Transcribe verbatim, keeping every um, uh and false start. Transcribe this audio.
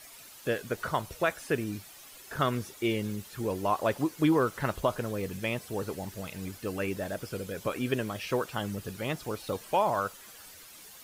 the the complexity comes into a lot. Like we, we were kind of plucking away at Advance Wars at one point, and we've delayed that episode a bit. But even in my short time with Advance Wars so far,